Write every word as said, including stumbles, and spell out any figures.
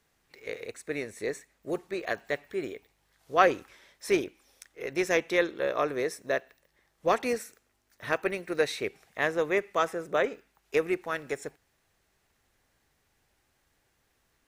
experiences would be at that period. Why? See, this I tell uh, always that what is happening to the shape as a wave passes by, every point gets a